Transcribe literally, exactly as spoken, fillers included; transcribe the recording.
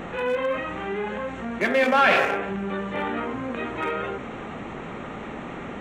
Give me a mic.